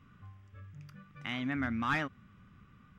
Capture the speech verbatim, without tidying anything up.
And remember, my